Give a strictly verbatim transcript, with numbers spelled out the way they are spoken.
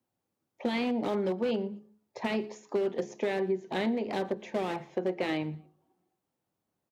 Playing on the wing, Tate scored Australia's only other try for the game.